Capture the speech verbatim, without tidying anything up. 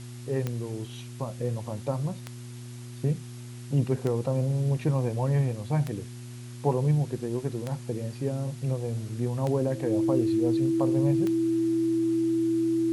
en los, fa- en los fantasmas, ¿sí? Y pues creo también mucho en los demonios y en los ángeles. Por lo mismo que te digo que tuve una experiencia en donde vi una abuela que había fallecido hace un par de meses